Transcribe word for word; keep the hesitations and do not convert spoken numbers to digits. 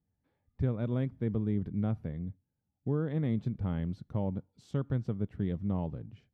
till at length they believed nothing, were in ancient times called serpents of the tree of knowledge.